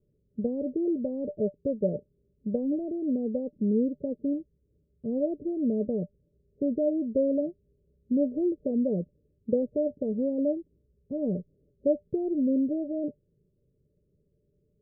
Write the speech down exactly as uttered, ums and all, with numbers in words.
ᱵᱟᱨᱜᱮᱞ ᱵᱟᱨ ᱚᱠᱴᱳᱵᱚᱨ ᱵᱟᱝᱞᱟ ᱨᱮᱱ ᱱᱚᱵᱟᱵ ᱢᱤᱨ ᱠᱟᱥᱤᱢ, ᱟᱣᱟᱫᱷ ᱨᱮᱱ ᱱᱚᱵᱟᱵ ᱥᱩᱡᱟᱼᱩᱫᱼᱫᱳᱞᱟ, ᱢᱩᱜᱷᱚᱞ ᱥᱚᱢᱨᱟᱴ ᱫᱚᱥᱟᱨ ᱥᱟᱦᱚ ᱟᱞᱚᱢ ᱟᱨ ᱦᱮᱠᱴᱚᱨ ᱢᱩᱱᱨᱳ ᱨᱮᱱ